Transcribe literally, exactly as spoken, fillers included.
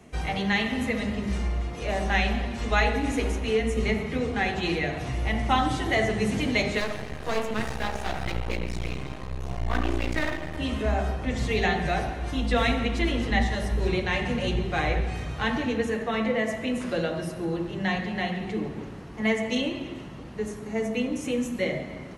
And in nineteen seventy-nine, widely his experience, he left to Nigeria and functioned as a visiting lecturer for his much loved subject, chemistry. On his return he, uh, to Sri Lanka, he joined Victory International School in nineteen eighty-five until he was appointed as principal of the school in nineteen ninety-two and has been, this has been since then.